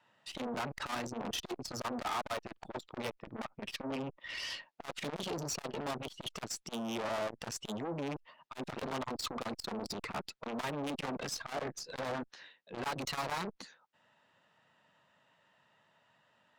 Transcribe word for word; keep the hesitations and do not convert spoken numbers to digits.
vielen Landkreisen und Städten zusammengearbeitet, Großprojekte gemacht mit Schulen. Für mich ist es halt immer wichtig, dass die, dass die Jugend einfach immer noch einen Zugang zur Musik hat. Und mein Medium ist halt äh, La Guitarra.